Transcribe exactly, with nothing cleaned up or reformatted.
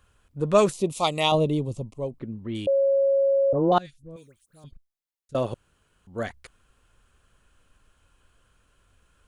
The boasted finality was a broken reed. The lifeboat of company, the wreck.